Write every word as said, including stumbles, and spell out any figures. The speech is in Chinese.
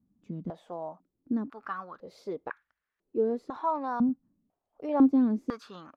觉得说那不干我的事吧。有的时候呢，遇到这样的事情，